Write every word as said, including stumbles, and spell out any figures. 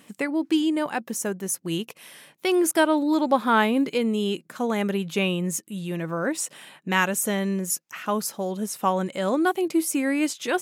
There will be no episode this week. Things got a little behind in the Calamity Jane's universe. Madison's household has fallen ill. Nothing too serious, just